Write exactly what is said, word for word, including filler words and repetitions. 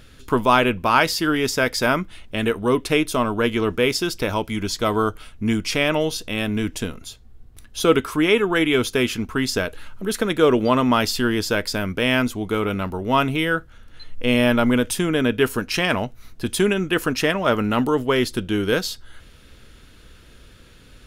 Provided by SiriusXM, and it rotates on a regular basis to help you discover new channels and new tunes. So to create a radio station preset, I'm just going to go to one of my SiriusXM bands. We'll go to number one here, and I'm going to tune in a different channel. To tune in a different channel, I have a number of ways to do this.